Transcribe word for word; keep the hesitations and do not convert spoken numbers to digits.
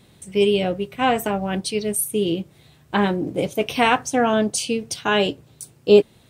video because I want you to see um, if the caps are on too tight, it